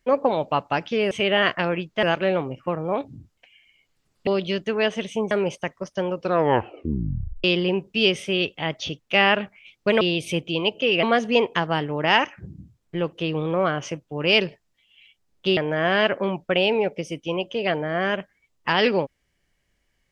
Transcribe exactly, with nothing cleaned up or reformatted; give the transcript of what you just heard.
Uno como papá quiere ser a- ahorita darle lo mejor, ¿no? O yo te voy a ser sincera, me está costando trabajo. Él empiece a checar, bueno, y se tiene que llegar más bien a valorar lo que uno hace por él, que ganar un premio, que se tiene que ganar algo.